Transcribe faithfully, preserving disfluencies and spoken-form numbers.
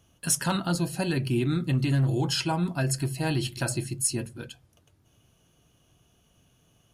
Es kann also Fälle geben, in denen Rotschlamm als gefährlich klassifiziert wird.